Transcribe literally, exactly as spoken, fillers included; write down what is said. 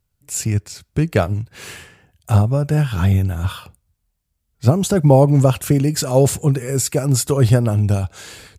begann, aber der Reihe nach. Samstagmorgen wacht Felix auf und er ist ganz durcheinander.